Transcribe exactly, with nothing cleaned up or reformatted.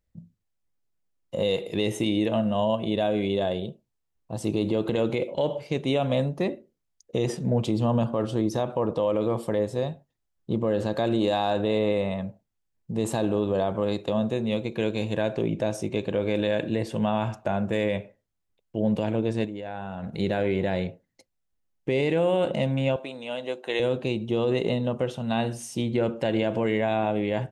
eh, decidir o no ir a vivir ahí. Así que yo creo que objetivamente es muchísimo mejor Suiza por todo lo que ofrece y por esa calidad de, de salud, ¿verdad? Porque tengo entendido que creo que es gratuita, así que creo que le, le suma bastante puntos a lo que sería ir a vivir ahí. Pero en mi opinión, yo creo que yo de- en lo personal sí yo optaría por ir a vivir a